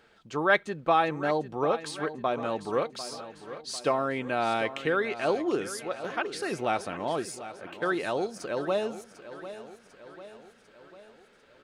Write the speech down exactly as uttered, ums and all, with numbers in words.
Directed by Directed Mel Brooks, by written by Mel Brooks, by Mel Brooks starring uh, Cary Elwes. What, how do you say his last name? Always uh, Cary Elwes? Elwes?